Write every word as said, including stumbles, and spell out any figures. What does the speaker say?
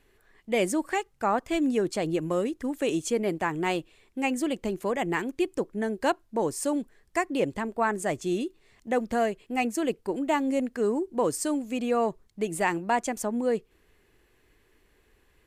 Để du khách có thêm nhiều trải nghiệm mới, thú vị trên nền tảng này, ngành du lịch thành phố Đà Nẵng tiếp tục nâng cấp, bổ sung các điểm tham quan giải trí. Đồng thời, ngành du lịch cũng đang nghiên cứu bổ sung video định dạng ba trăm sáu mươi